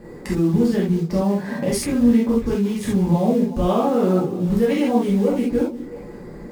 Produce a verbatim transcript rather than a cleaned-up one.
que vos habitants, est-ce que vous les côtoyez souvent ou pas? Vous avez des rendez-vous avec eux?